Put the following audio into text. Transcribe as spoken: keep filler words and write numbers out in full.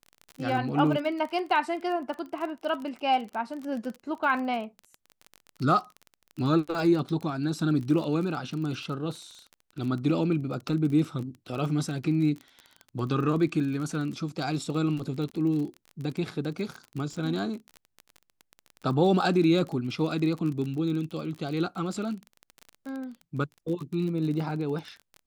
يعني يعني بقول له الامر منك انت، عشان كده انت كنت حابب تربي الكلب عشان تت- تطلقه على الناس. لا، ما ولا اي اطلقه على الناس، انا مديله اوامر عشان ما يتشرس. لما اديله اوامر بيبقى الكلب بيفهم، تعرفي مثلا كني بدربك، اللي مثلا شفت عيل الصغير لما تفضل تقول له ده كخ ده كخ مثلا مم. يعني. طب هو ما قادر ياكل، مش هو قادر ياكل البونبوني اللي انت قلت عليه لا مثلا، مم. بس هو فهم اللي دي حاجه وحشه.